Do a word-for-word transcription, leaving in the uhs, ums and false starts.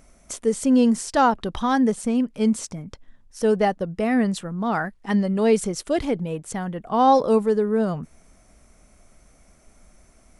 The singing stopped upon the same instant, so that the Baron's remark and the noise his foot had made sounded all over the room.